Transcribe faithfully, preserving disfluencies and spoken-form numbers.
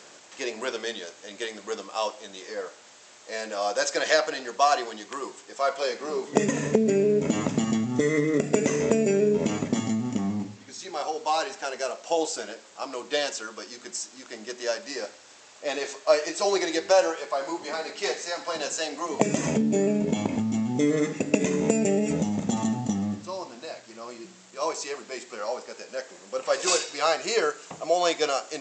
getting rhythm in you and getting the rhythm out in the air. And uh, that's going to happen in your body when you groove. If I play a groove, you can see my whole body's kind of got a pulse in it. I'm no dancer, but you could you can get the idea. And if uh, it's only going to get better if I move behind the kit. Say I'm playing that same groove. It's all in the neck, you know. You, you always see every bass player always got that neck movement. But if I do it behind here, I'm only going to